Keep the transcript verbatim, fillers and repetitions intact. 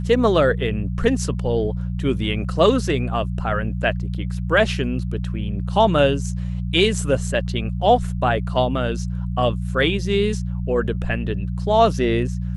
similar in principle to the enclosing of parenthetic expressions between commas, is the setting off by commas of phrases or dependent clauses